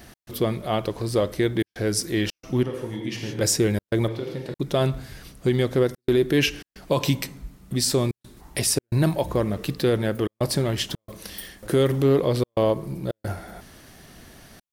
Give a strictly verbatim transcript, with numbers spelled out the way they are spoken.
Sokan álltak hozzá a kérdéshez, és újra fogjuk ismét beszélni a tegnap történtek után, hogy mi a következő lépés. Akik viszont egyszerűen nem akarnak kitörni ebből a nacionalista körből, az a